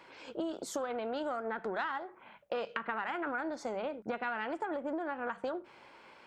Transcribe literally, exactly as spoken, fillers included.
y su enemigo natural eh, acabará enamorándose de él y acabarán estableciendo una relación